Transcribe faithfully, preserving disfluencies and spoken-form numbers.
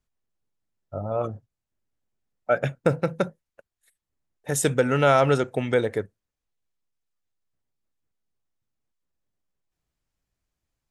اه. تحس البالونه عامله زي القنبله كده.